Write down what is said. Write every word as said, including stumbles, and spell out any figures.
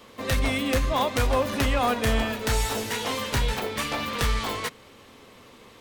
زندگی خواب و خیاله